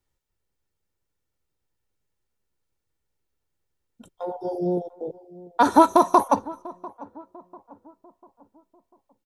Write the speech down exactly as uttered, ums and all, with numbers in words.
おー。あはははは